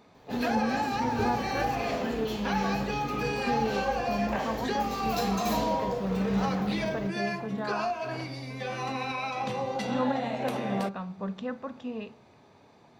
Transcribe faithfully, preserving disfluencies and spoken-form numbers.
Ya no merezco que me lo hagan. ¿Por qué? Porque